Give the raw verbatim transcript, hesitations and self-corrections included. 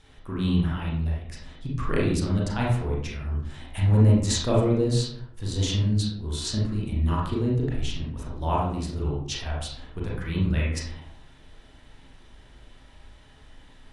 green hind legs. He preys on the typhoid germ, and when they discover this, physicians will simply inoculate the patient with a lot of these little chaps with the green legs